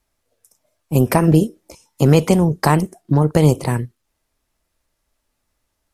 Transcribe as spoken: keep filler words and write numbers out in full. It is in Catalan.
En canvi, emeten un cant molt penetrant.